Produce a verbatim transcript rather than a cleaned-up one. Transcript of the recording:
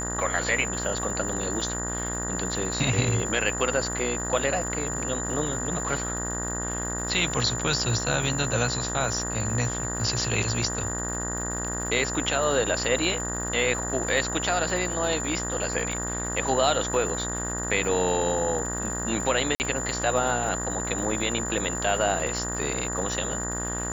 con la serie, me estabas contando muy a gusto. Entonces, eh, ¿me recuerdas que cuál era? Que no, no, no me acuerdo. Sí, por supuesto, estaba viendo The Last of Us en Netflix, no sé si lo hayas visto. He escuchado de la serie, he, ju- he escuchado la serie, no he visto la serie. He jugado a los juegos, pero por ahí me dijeron que estaba como que muy bien implementada, este, ¿cómo se llama?